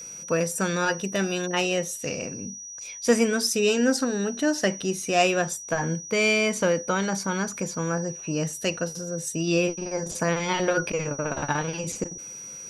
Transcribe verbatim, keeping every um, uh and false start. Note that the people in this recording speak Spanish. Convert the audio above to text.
Puesto, ¿no? Aquí también hay este, o sea, si no, si bien no son muchos, aquí sí hay bastante, sobre todo en las zonas que son más de fiesta y cosas así, ellos saben a lo que van y se